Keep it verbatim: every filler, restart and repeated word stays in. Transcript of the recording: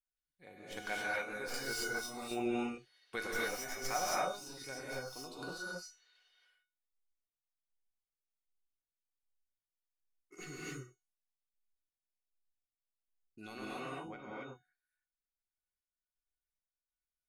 Eh, mucha carne, es, es, es común, pues las carnes asadas, no sé si la conozcas. No, no, no, no, no, bueno, bueno.